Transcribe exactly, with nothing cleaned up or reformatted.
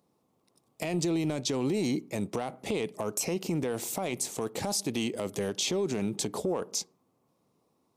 Angelina Jolie and Brad Pitt are taking their fight for custody of their children to court.